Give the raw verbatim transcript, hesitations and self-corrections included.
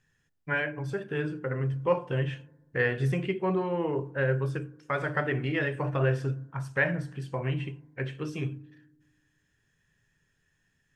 É, com certeza, cara, é muito importante. É, dizem que quando é, você faz academia, né, e fortalece as pernas, principalmente, é tipo assim,